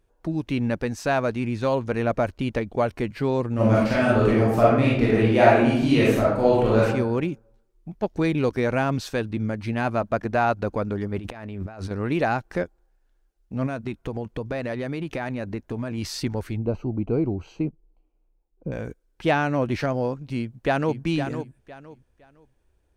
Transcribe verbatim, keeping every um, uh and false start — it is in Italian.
Putin pensava di risolvere la partita in qualche giorno marciando trionfalmente per gli ali di Kiev accolto da fiori, un po' quello che Rumsfeld immaginava a Baghdad quando gli americani invasero l'Iraq. Non ha detto molto bene agli americani, ha detto malissimo fin da subito ai russi. Eh, piano, diciamo, di piano B, piano, piano, piano,